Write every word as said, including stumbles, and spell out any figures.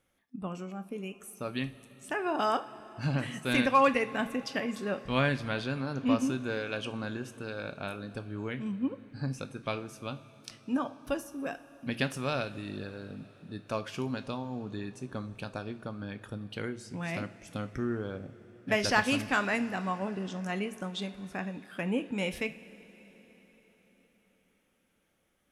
Bonjour Jean-Félix. Ça va bien? Ça va. C'est, un... C'est drôle d'être dans cette chaise-là. Ouais, j'imagine, hein, de passer mm-hmm. de la journaliste à l'interviewer. Mm-hmm. Ça t'est parlé souvent? Non, pas souvent. Mais quand tu vas à des, euh, des talk shows, mettons, ou des, tu sais, comme quand t'arrives comme chroniqueuse, ouais. c'est, un, c'est un peu... Euh, ben, j'arrive personne... quand même dans mon rôle de journaliste, donc je viens pour faire une chronique, mais effectivement,